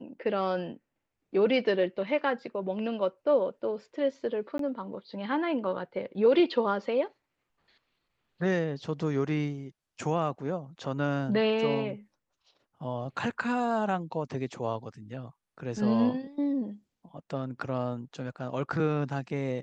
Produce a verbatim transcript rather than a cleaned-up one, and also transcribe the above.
그런 요리들을 또 해 가지고 먹는 것도 또 스트레스를 푸는 방법 중에 하나인 것 같아요. 요리 좋아하세요? 네, 저도 요리 좋아하고요. 저는 좀 네. 어, 칼칼한 거 되게 좋아하거든요. 그래서 음. 어떤 그런 좀 약간 얼큰하게